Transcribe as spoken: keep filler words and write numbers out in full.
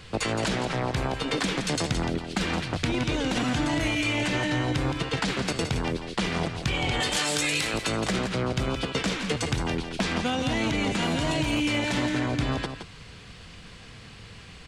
The ladies are laying.